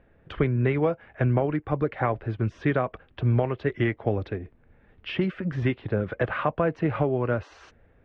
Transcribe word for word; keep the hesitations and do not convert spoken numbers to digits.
between NIWA and Māori Public Health has been set up to monitor air quality. Chief Executive at Hapai Te Hauora